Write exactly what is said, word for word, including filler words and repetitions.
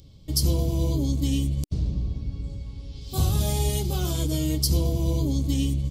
told me, my mother told me.